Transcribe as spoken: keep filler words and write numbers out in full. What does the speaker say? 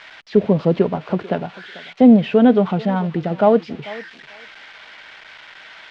就混合酒吧 cocktail 吧，像你说那种好像比较高级。